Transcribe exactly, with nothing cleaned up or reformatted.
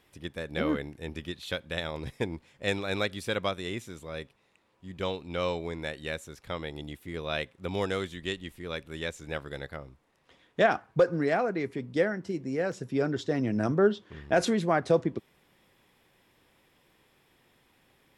to get that no yeah. and, and to get shut down. And, and, and like you said about the aces, like you don't know when that yes is coming, and you feel like the more no's you get, you feel like the yes is never going to come. Yeah. But in reality, if you're guaranteed the yes, if you understand your numbers, mm-hmm. that's the reason why I tell people